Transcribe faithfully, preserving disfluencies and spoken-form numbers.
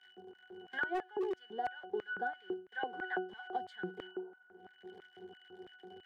ନୟାଗଡ଼ ଜିଲ୍ଲାର ଓଡ଼ଗାଁରେ ରଘୁନାଥ ଅଛନ୍ତି।